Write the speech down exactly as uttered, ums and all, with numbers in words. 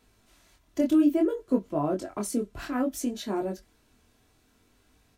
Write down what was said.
Dydw i ddim yn gwybod os yw pawb sy'n siarad